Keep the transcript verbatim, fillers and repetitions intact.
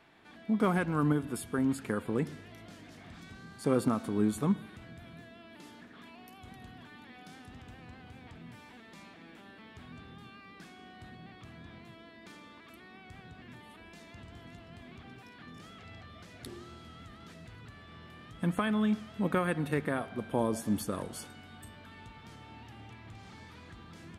We'll go ahead and remove the springs carefully so as not to lose them. And finally, we'll go ahead and take out the paws themselves.